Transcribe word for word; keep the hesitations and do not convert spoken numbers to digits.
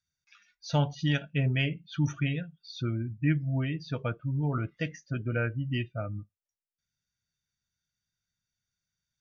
Sentir, aimer, souffrir, se dévouer sera toujours le texte de la vie des femmes.